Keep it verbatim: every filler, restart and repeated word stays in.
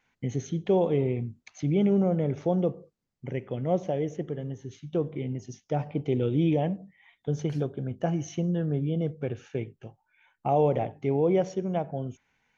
necesito, eh, si bien uno en el fondo reconoce a veces, pero necesito que, necesitas que te lo digan, entonces lo que me estás diciendo me viene perfecto. Ahora, te voy a hacer una consulta